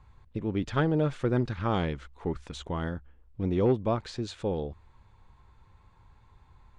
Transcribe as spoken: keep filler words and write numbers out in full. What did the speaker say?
"It will be time enough for them to hive," quoth the squire, "when the old box is full."